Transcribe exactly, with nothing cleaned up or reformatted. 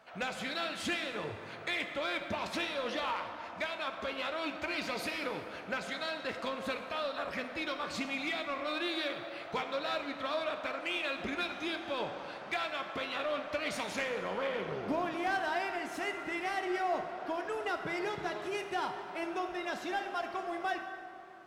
Nacional cero, esto es paseo ya, gana Peñarol tres a cero, Nacional desconcertado, el argentino Maximiliano Rodríguez, cuando el árbitro ahora termina el primer tiempo, gana Peñarol tres a cero, Vero. Goleada en el Centenario, con una pelota quieta, en donde Nacional marcó muy mal.